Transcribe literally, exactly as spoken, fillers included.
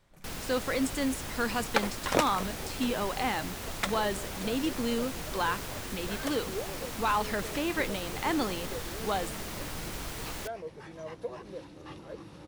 So for instance, her husband Tom, T O M, was navy blue, black, navy blue, while her favorite name, Emily, was